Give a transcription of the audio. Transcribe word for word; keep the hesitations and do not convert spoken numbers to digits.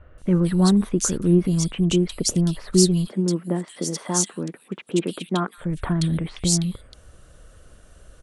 There was one secret reason which induced the King of Sweden to move thus to the southward, which Peter did not for a time understand.